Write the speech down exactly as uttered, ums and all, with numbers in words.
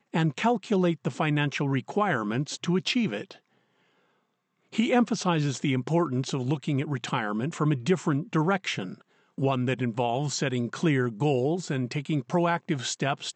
and calculate the financial requirements to achieve it. He emphasizes the importance of looking at retirement from a different direction, one that involves setting clear goals and taking proactive steps